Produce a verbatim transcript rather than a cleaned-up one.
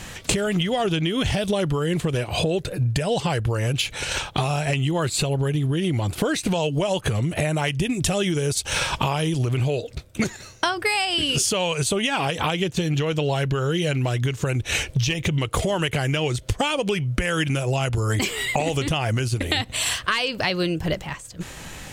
Karen, you are the new head librarian for the Holt Delhi branch, uh, and you are celebrating Reading Month. First of all, welcome. And I didn't tell you this. I live in Holt. Oh, great. So, so yeah, I, I get to enjoy the library, and my good friend Jacob McCormick, I know, is probably buried in that library all the time, isn't he? I, I wouldn't put it past him.